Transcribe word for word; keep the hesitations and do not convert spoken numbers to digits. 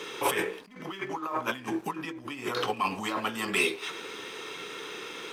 fait ni bube bola dalino onde bube ya to mangu ya maliembe